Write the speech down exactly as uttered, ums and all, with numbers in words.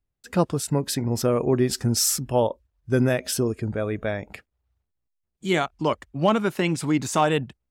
a couple of smoke signals our audience can spot the next Silicon Valley bank. Yeah, look, one of the things we decided